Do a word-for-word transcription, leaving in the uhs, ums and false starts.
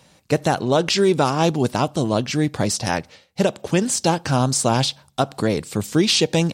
Get that luxury vibe without the luxury price tag. Hit up quince.com slash upgrade for free shipping